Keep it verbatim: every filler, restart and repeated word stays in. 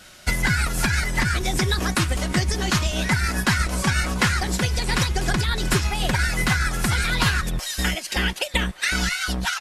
Wenn der Sinn noch vertiefelt im Blödsinn euch steht, dann schwingt euch an Deck und kommt ja nicht zu spät. Und alle, alles klar, Kinder!